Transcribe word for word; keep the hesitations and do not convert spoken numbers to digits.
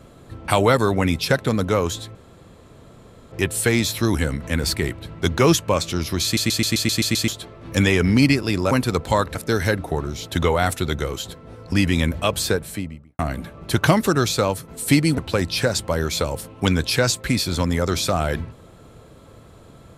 However, when he checked on the ghost, it phased through him and escaped. The Ghostbusters received, and they immediately went to the park of their headquarters to go after the ghost, leaving an upset Phoebe behind. To comfort herself, Phoebe would play chess by herself when the chess pieces on the other side